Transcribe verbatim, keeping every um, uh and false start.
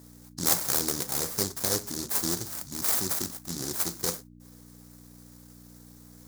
Nach einem Aufenthalt in Fürth widmete sie Joseph